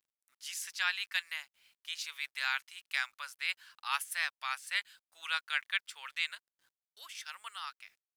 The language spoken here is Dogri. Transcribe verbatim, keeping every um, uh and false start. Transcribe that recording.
जिस चाल्ली कन्नै किश विद्यार्थी कैंपस दे आस्सै-पास्सै कूड़ा-करकट छोड़दे न, ओह् शर्मनाक ऐ।